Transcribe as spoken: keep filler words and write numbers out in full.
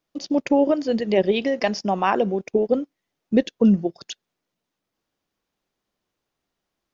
Induktionsmotoren sind in der Regel ganz normale Motoren mit Unwucht.